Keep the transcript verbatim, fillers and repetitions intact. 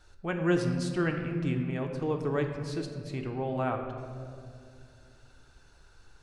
When risen, stir in Indian meal till of the right consistency to roll out.